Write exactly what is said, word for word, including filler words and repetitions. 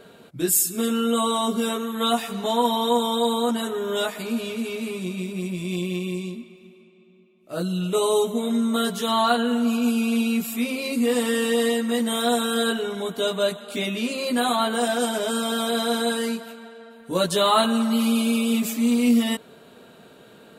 بسم الله الرحمن الرحيم اللهم اجعلني فيه من المتوكلين عليك واجعلني فيه